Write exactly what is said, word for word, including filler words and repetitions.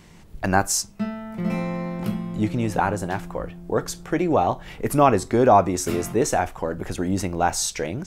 And that's, you can use that as an F chord. Works pretty well. It's not as good, obviously, as this F chord because we're using less strings,